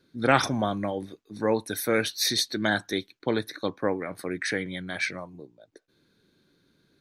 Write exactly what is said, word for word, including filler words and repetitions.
Drahomanov wrote the first systematic political program for the Ukrainian national movement.